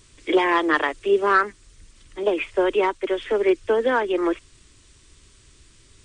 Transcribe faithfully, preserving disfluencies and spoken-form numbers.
la narrativa, la historia, pero sobre todo hay emociones